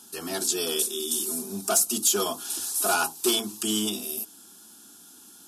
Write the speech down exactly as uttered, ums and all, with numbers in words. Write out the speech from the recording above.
emerge un pasticcio tra tempi